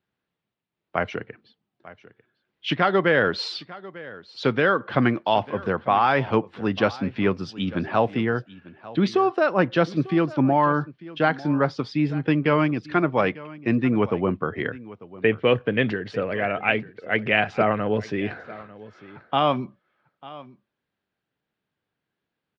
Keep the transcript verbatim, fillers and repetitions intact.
Five straight games. Five straight games. Chicago Bears. Chicago Bears. So they're coming off so they're of their bye. Hopefully, their Justin bye. Fields is even healthier. even healthier. Do we still have that like Justin Fields, Lamar, like, Justin Fields, Jackson Lamar, rest of season Jackson thing going? It's kind of like going. ending with a whimper here. They've both been injured, so like I don't, I I guess I don't know. We'll see. I don't know. We'll see. Um, um.